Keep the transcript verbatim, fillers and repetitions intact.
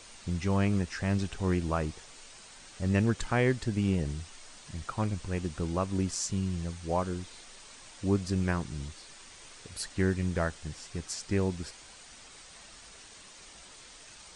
enjoying the transitory light, and then retired to the inn and contemplated the lovely scene of waters, woods, and mountains, obscured in darkness, yet still dis-